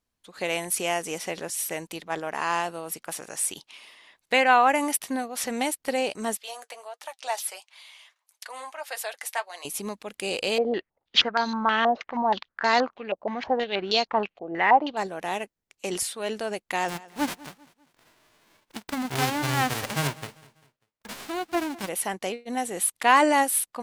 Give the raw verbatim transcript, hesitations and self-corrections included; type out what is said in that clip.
sugerencias y hacerlos sentir valorados y cosas así. Pero ahora en este nuevo semestre, más bien tengo otra clase con un profesor que está buenísimo porque él se va más como al cálculo, cómo se debería calcular y valorar el sueldo de cada. Y como que hay unas, es súper interesante, hay unas escalas como